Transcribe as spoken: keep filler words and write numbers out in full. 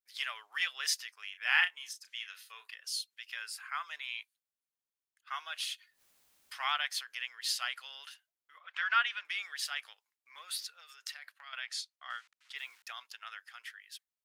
you know, realistically, that needs to be the focus, because how many, how much products are getting recycled? They're not even being recycled. Most of the tech products are getting dumped in other countries.